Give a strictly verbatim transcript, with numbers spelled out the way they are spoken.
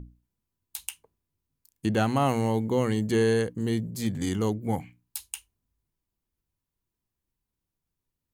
Ìdá márùn-ún ọgọ́rin jẹ́ méjìlélọ́gbọ̀n.